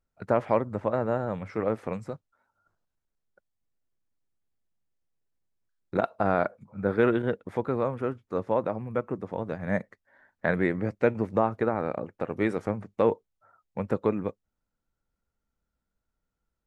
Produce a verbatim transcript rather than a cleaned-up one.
انت عارف حوار الضفادع ده مشهور قوي في فرنسا؟ لا، ده غير غير فوق بقى، مش الضفادع، هم بياكلوا الضفادع هناك. يعني بي- بيحتاج ضفدعة كده على على الترابيزة، فاهم، في الطبق، وانت كل بقى.